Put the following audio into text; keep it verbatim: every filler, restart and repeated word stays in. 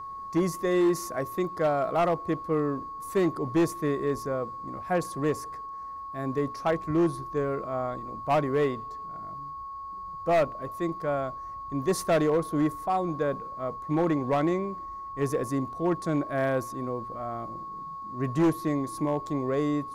These days, I think uh, a lot of people think obesity is a you know, health risk, and they try to lose their uh, you know, body weight. Um, but I think uh, in this study also we found that uh, promoting running is as important as you know, uh, reducing smoking rates